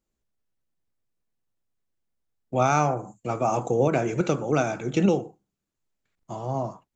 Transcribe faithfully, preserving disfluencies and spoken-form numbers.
Wow, là vợ của đạo diễn Victor Vũ là nữ chính luôn. Ồ.